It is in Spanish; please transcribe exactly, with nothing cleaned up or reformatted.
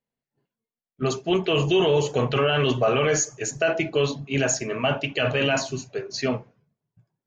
Los puntos duros controlan los valores estáticos y la cinemática de la suspensión.